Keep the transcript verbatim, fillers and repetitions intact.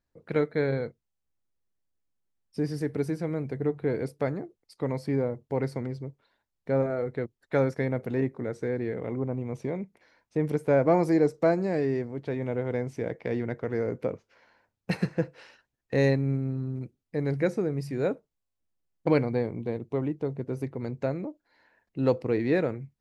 Creo que, sí, sí, sí, precisamente, creo que España es conocida por eso mismo. Cada, que, cada vez que hay una película, serie o alguna animación, siempre está, vamos a ir a España y mucha hay una referencia a que hay una corrida de toros. En, en el caso de mi ciudad, bueno, de- del pueblito que te estoy comentando, lo prohibieron.